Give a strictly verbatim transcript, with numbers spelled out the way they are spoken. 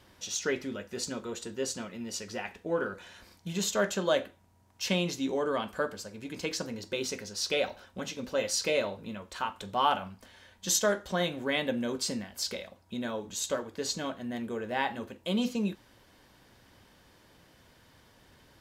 just straight through, like this note goes to this note in this exact order. You just start to like change the order on purpose. Like if you can take something as basic as a scale, once you can play a scale, you know, top to bottom, just start playing random notes in that scale. You know, just start with this note and then go to that note. But anything you